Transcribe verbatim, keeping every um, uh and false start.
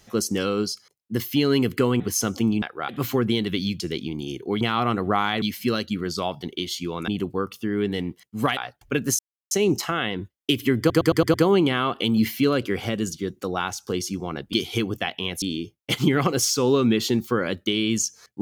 cyclist knows the feeling of going with something you right before the end of it, you do that you need, or you're out on a ride, you feel like you resolved an issue on that you need to work through and then right. But at the same time, if you're go, go, go, going out and you feel like your head is your, the last place you want to be, get hit with that antsy and you're on a solo mission for a day's